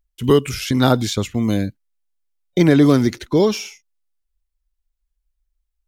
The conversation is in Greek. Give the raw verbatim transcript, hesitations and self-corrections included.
στην πρώτη του συνάντηση, ας πούμε, είναι λίγο ενδεικτικός.